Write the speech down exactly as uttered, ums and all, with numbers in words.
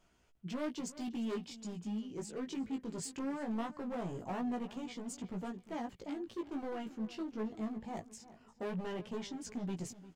George's D B H D D is urging people to store and lock away all medications to prevent theft and keep them away from children and pets. Old medications can be disposed